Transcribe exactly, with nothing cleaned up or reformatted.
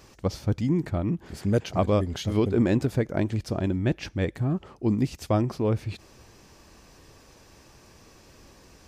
was verdienen kann, das aber wird im Endeffekt eigentlich zu einem Matchmaker und nicht zwangsläufig